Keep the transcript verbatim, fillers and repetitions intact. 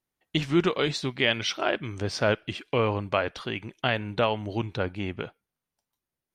Ich würde euch so gerne schreiben, weshalb ich euren Beiträgen einen Daumen runter gebe.